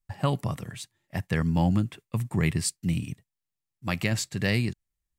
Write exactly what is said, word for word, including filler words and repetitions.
to help others at their moment of greatest need. My guest today is